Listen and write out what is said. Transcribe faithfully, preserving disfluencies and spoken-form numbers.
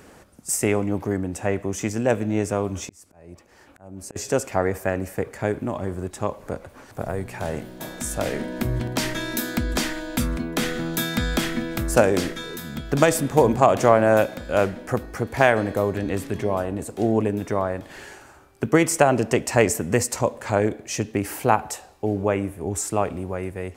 see on your grooming table. She's eleven years old and she's spayed. Um, so she does carry a fairly thick coat, not over the top, but, but okay. So, so the most important part of drying a, uh, pre preparing a golden is the drying. It's all in the drying. The breed standard dictates that this top coat should be flat or wavy or slightly wavy.